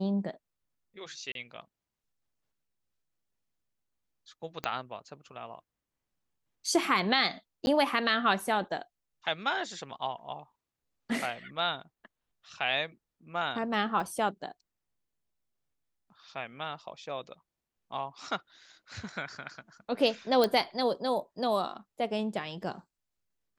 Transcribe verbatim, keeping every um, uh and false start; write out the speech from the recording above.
音梗。又是谐音梗。公布答案吧，猜不出来了。是海曼，因为还蛮好笑的。海曼是什么？哦哦，海曼，海曼，还蛮好笑的。海曼好笑的。哦，OK， 那我再，那我，那我，那我再给你讲一个。